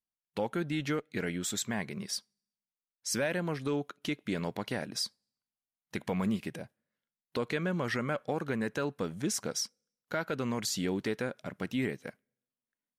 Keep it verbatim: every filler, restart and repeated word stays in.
Tokio dydžio yra jūsų smegenys. Sveria maždaug kiek pieno pakelis. Tik pamanykite, tokiame mažame organe telpa viskas, ką kada nors jautėte ar patyrėte.